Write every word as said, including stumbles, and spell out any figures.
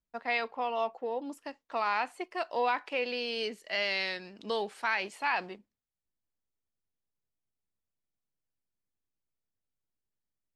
Só que aí eu coloco ou música clássica ou aqueles é, lo-fi, sabe?